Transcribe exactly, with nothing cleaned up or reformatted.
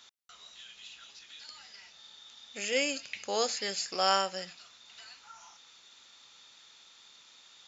жизнь после славы